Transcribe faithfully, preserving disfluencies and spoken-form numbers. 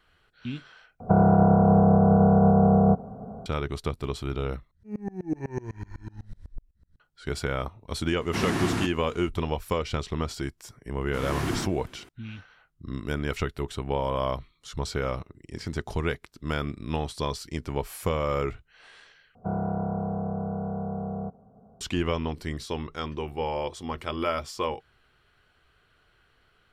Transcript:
Mm. Kärlek och stöttel och så vidare. Ska jag säga. Alltså det, jag har försökt att skriva utan att vara för känslomässigt involverad, även om det är svårt. Mm. Men jag försökte också vara, ska man säga, jag ska inte säga korrekt, men någonstans inte vara för... Skriva någonting som ändå var, som man kan läsa och